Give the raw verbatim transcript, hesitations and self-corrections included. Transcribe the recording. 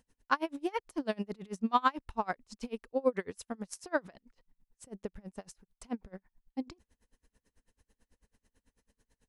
I have yet to learn that it is my part to take orders from a servant, said the princess with temper, and